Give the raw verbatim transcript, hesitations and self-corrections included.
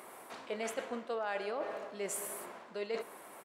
En este punto vario les doy lectura